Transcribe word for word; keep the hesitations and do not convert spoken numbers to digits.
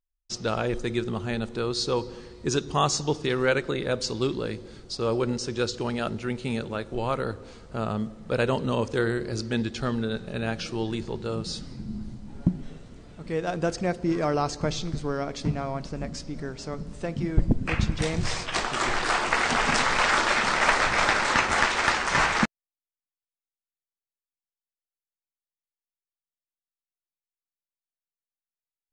die if they give them a high enough dose. So is it possible? Theoretically, absolutely. So I wouldn't suggest going out and drinking it like water, um, but I don't know if there has been determined an actual lethal dose. Okay, that, that's going to have to be our last question because we're actually now on to the next speaker. So thank you, Rich and James.